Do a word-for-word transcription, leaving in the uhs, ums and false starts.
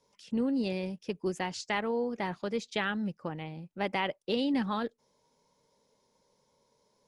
اکنونیه که گذشته رو در خودش جمع میکنه و در عین حال